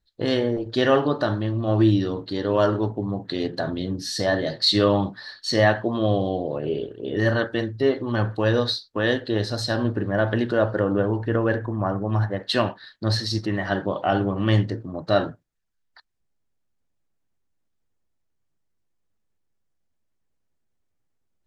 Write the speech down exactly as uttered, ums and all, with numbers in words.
Eh, quiero algo también movido, quiero algo como que también sea de acción, sea como eh, de repente me puedo, puede que esa sea mi primera película, pero luego quiero ver como algo más de acción. No sé si tienes algo, algo en mente como tal.